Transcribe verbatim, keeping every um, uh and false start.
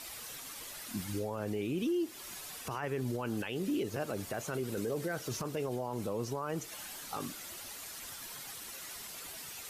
one eighty, five and one ninety. Is that like, that's not even the middle ground? So something along those lines. Um,